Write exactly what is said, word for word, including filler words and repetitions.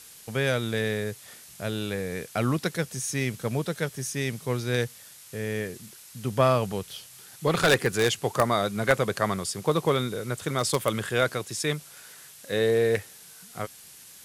הרבה על, על עלות הכרטיסים, כמות הכרטיסים, כל זה דובר רבות. בוא נחלק את זה, יש פה כמה, נגעת בכמה נושאים. קודם כל נתחיל מהסוף על מחירי הכרטיסים.